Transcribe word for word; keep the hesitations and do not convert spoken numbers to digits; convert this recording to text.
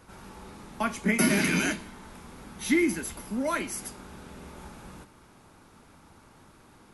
Watch paint that. Jesus Christ!